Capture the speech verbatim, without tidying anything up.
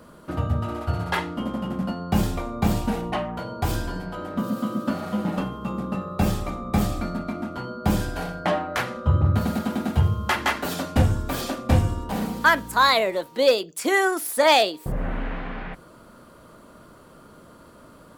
I'm tired of being too safe.